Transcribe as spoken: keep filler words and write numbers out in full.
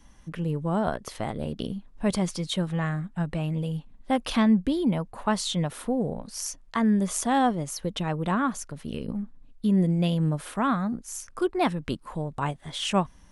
"Ugly words, fair lady," protested Chauvelin urbanely. "There can be no question of force, and the service which I would ask of you, in the name of France, could never be called by the shot."